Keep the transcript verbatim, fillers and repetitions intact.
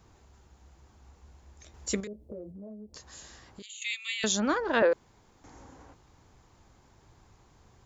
Тебе что, может, еще и моя жена нравится?